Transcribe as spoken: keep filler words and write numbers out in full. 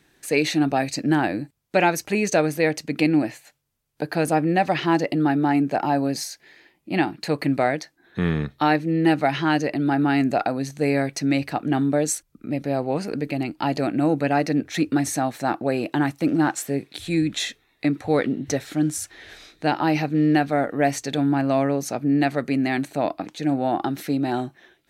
conversation about it now. But I was pleased I was there to begin with, because I've never had it in my mind that I was, you know, token bird. Mm. I've never had it in my mind that I was there to make up numbers. Maybe I was at the beginning, I don't know, but I didn't treat myself that way. And I think that's the huge, important difference, that I have never rested on my laurels. I've never been there and thought, oh, do you know what, I'm female,